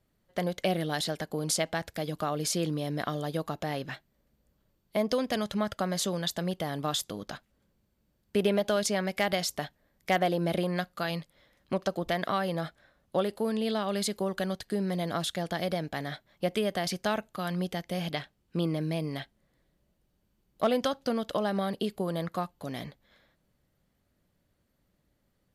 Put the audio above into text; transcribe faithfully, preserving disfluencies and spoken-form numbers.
Näyttänyt erilaiselta kuin se pätkä, joka oli silmiemme alla joka päivä. En tuntenut matkamme suunnasta mitään vastuuta. Pidimme toisiamme kädestä, kävelimme rinnakkain, mutta kuten aina, oli kuin Lila olisi kulkenut kymmenen askelta edempänä ja tietäisi tarkkaan mitä tehdä, minne mennä. Olin tottunut olemaan ikuinen kakkonen.